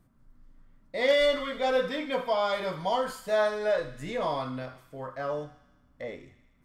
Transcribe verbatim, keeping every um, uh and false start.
And we've got a dignified of Marcel Dionne for L A.